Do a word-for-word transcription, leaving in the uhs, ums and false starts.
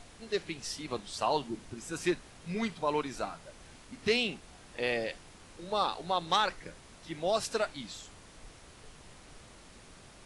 defensiva do Salzburg precisa ser muito valorizada. E tem é, uma, uma marca que mostra isso.